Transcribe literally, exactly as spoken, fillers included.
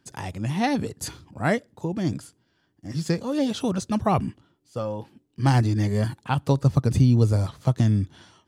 I can have it, right? Cool beans. And she said, oh, yeah, sure, that's no problem. So, mind you, nigga, I thought the fucking tea was a fucking